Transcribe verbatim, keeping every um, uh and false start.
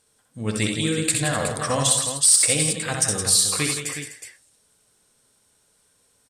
where the Erie Canal crossed Skaneateles Creek.